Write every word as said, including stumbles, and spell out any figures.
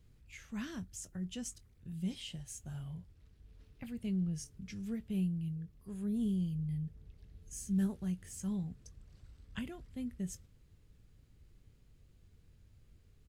Traps are just vicious, though. Everything was dripping and green and smelt like salt. I don't think this...